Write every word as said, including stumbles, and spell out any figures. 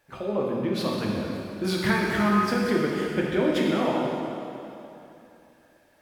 hold of and do something with. This is kind of common sense here, but, but don't you know